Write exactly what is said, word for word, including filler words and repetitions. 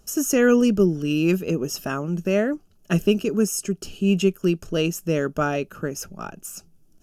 necessarily believe it was found there. I think it was strategically placed there by Chris Watts.